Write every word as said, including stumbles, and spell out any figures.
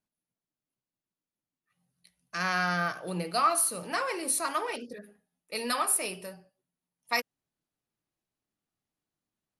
A, o negócio? Não, ele só não entra. Ele não aceita. Faz